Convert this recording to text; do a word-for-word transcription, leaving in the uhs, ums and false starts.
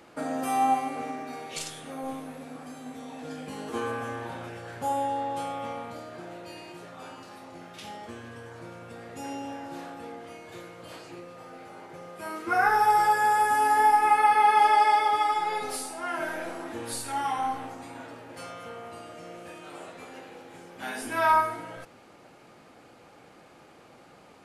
As long